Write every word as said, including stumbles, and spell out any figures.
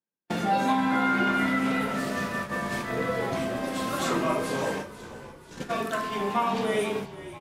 Proszę bardzo. Takiej małej